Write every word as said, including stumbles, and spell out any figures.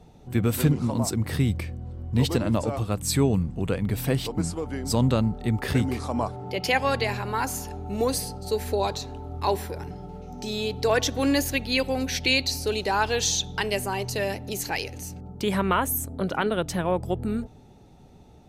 Wir befinden uns im Krieg. Nicht in einer Operation oder in Gefechten, sondern im Krieg. Der Terror der Hamas muss sofort aufhören. Die deutsche Bundesregierung steht solidarisch an der Seite Israels. Die Hamas und andere Terrorgruppen